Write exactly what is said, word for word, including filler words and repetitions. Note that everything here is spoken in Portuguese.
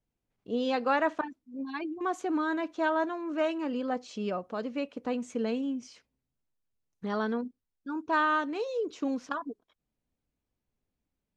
E agora faz mais de uma semana que ela não vem ali latir, ó. Pode ver que tá em silêncio. Ela não, não tá nem tchum, sabe?